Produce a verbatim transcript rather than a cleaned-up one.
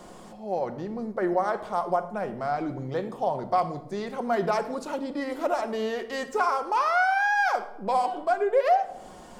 โอ้นี่มึงไปไหว้พระวัดไหนมาหรือมึงเล่นของหรือเปล่ามูจี้ทำไมได้ผู้ชายดีๆขนาดนี้อิจฉามากบอกมาดูดิ